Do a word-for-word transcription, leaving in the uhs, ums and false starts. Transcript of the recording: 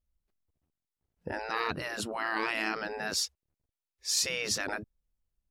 And that is where I am in this season.